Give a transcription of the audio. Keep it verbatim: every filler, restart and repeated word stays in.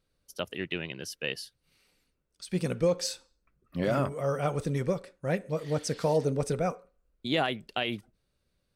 stuff that you're doing in this space. Speaking of books, yeah, you are out with a new book, right? What, what's it called and what's it about? Yeah, I, I